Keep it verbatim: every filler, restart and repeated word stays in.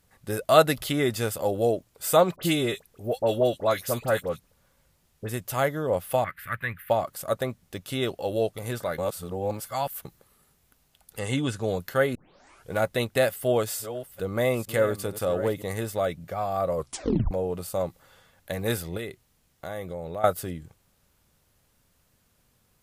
The other kid just awoke. Some kid w awoke like some type of, is it tiger or fox? I think fox. I think the kid awoke and he's like, I'm scoff him. And he was going crazy. And I think that forced the main character to awaken his like God or mode or something. And it's lit. I ain't gonna lie to you.